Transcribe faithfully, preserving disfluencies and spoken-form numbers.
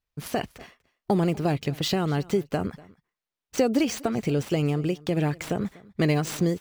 sätt, om man inte verkligen förtjänar titeln. Så jag dristar mig till att slänga en blick över axeln medan jag smiter